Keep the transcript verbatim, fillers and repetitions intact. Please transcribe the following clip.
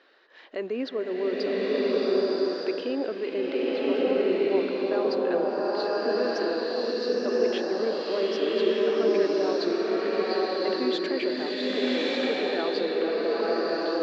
And these were the words of the King of the Indies, before whom walk a thousand elephants, who lives in a palace, of which the roof blazes with a hundred thousand rubies, and whose treasure house contains twenty thousand diamond ornaments.